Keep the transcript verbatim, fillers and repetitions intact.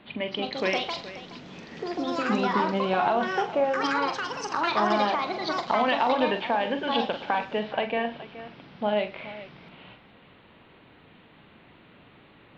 to make it quick. Medium video. I was so scared. I wanted, I wanted to try. This is just a practice, I guess. Like.